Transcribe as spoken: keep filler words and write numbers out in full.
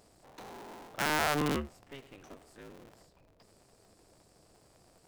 Um, speaking of zoos,